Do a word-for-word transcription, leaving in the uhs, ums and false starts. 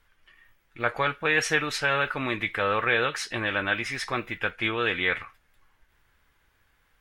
La cual puede ser usada como indicador redox en el análisis cuantitativo del hierro.